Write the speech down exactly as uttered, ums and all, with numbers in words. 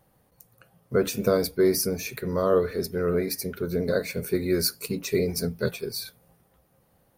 Merchandise based on Shikamaru has been released including action figures, keychains, and patches.